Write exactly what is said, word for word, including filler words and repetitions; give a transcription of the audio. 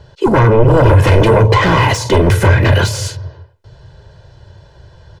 You are more than your past, Infernus.